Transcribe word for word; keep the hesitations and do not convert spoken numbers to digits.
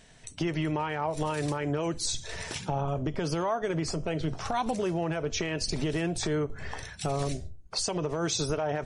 give you my outline, my notes, uh, because there are going to be some things we probably won't have a chance to get into. Um, some of the verses that I have